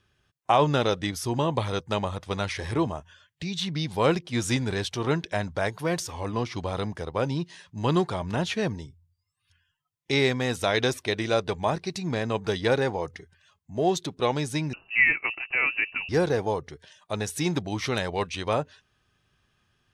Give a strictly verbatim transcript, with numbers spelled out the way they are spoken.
આવનારા દિવસોમાં ભારતના મહત્વના શહેરોમાં TGB world cuisine restaurant and બેન્ક્વેટ્સ હોલનો શુભારંભ કરવાની મનોકામના છે એમની. AMA Zydus Cadila the marketing man of the year award, most promising year award અને સિંધ ભૂષણ એવોર્ડ જેવા